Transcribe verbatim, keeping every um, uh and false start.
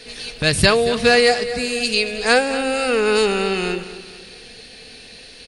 فسوف يأتيهم أنباء